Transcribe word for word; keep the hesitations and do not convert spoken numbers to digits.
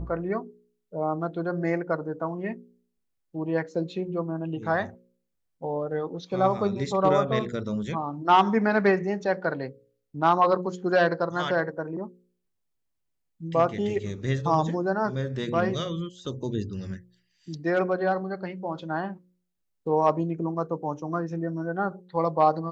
कर लियो। आ, मैं तुझे मेल कर देता हूँ ये पूरी एक्सेल शीट जो मैंने लिखा ठीक है। है। और उसके हाँ अलावा हाँ, कोई मिस हो लिस्ट रहा हुआ पूरा तो मेल कर दो मुझे। हाँ, नाम भी मैंने भेज दिए, चेक कर ले। नाम अगर कुछ तुझे ऐड करना है हाँ तो ऐड कर लियो। ठीक है बाकी ठीक है, भेज दो हाँ, मुझे। मुझे ना मैं देख भाई लूंगा, उस सबको भेज दूंगा मैं। डेढ़ बजे यार मुझे कहीं पहुंचना है, तो अभी निकलूंगा तो पहुंचूंगा, इसलिए मुझे ना थोड़ा बाद में